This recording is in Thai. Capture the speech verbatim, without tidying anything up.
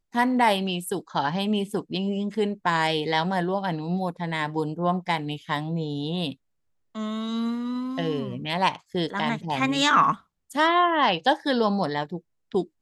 ท่านใดมีสุขขอให้มีสุขยิ่งยิ่งขึ้นไปแล้วมาร่วมอนุโมทนาบุญร่วมกันในครั้งนี้อืเออมเนี่ยแหละคือแล้วไงการแผ่แค่เมตนี้หรอใช่ก็คือรวมหมดแล้วทุกทุก